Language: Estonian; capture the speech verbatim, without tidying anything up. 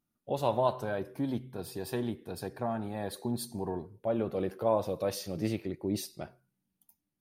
Osa vaatajaid külitas ja selitas ekraani ees kunstmurul, paljud olid kaasa tassinud isikliku istme.